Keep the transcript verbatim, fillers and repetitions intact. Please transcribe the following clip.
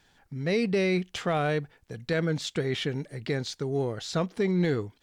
May Day tribe, the demonstration against the war, something new.